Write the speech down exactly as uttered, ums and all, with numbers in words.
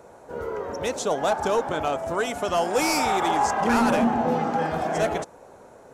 Mitchell left open, a three for the lead. He's got it. Second.